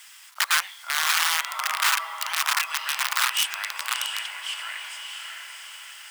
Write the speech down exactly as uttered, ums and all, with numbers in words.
Okay. Uh, I really, really want to show you a little bit of my strength.